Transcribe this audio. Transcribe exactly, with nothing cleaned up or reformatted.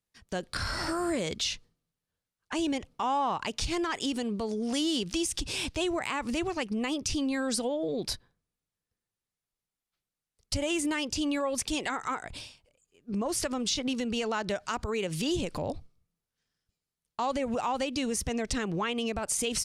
the courage. I am in awe. I cannot even believe these. They were they were like nineteen years old. Today's nineteen-year-olds can't. Are, are, most of them shouldn't even be allowed to operate a vehicle. All they all they do is spend their time whining about safe